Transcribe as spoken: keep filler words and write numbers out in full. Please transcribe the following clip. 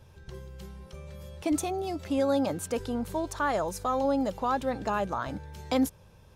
Continue peeling and sticking full tiles following the quadrant guideline, and